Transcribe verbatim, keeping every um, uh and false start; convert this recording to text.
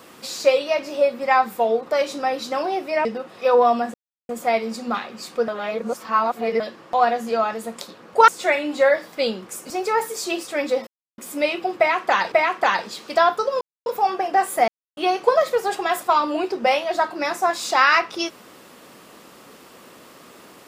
cheia de reviravoltas, mas não reviravolta. Eu amo essa série demais. Poderia mostrar horas e horas aqui. Stranger Things. Gente, eu assisti Stranger Things meio com o pé atrás, pé atrás, porque tava todo mundo falando bem da série. E aí, quando as pessoas começam a falar muito bem, eu já começo a achar que